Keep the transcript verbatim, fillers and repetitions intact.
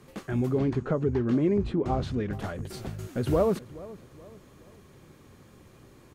and we're going to cover the remaining two oscillator types, as well as